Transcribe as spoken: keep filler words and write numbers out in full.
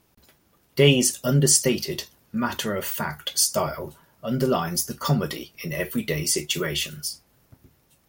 Day's understated, matter-of-fact style underlines the comedy in everyday situations.